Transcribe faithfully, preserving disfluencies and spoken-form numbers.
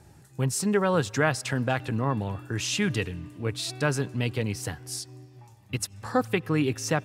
When Cinderella's dress turned back to normal, her shoe didn't, which doesn't make any sense. It's perfectly acceptable